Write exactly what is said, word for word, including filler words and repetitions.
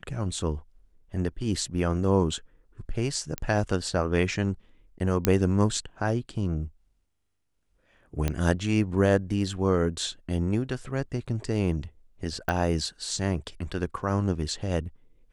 counsel, and the peace be on those who pace the path of salvation and obey the Most High King." When Ajib read these words and knew the threat they contained, his eyes sank into the crown of his head,